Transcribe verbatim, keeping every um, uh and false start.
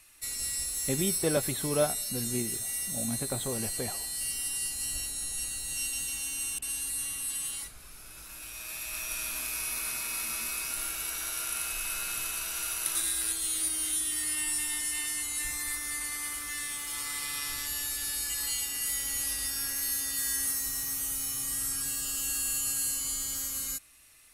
evite la fisura del vidrio, o en este caso del espejo.